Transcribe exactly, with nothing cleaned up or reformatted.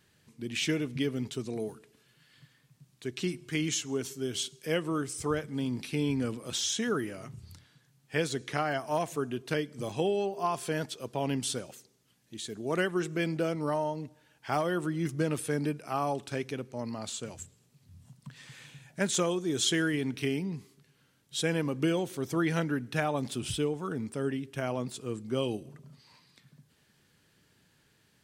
that he should have given to the Lord, to keep peace with this ever-threatening king of Assyria, Hezekiah offered to take the whole offense upon himself. He said, whatever's been done wrong, however you've been offended, I'll take it upon myself. And so the Assyrian king sent him a bill for three hundred talents of silver and thirty talents of gold.